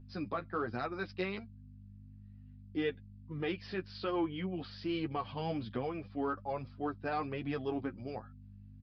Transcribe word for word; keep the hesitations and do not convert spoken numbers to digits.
Butker is out of this game, it makes it so you will see Mahomes going for it on fourth down maybe a little bit more.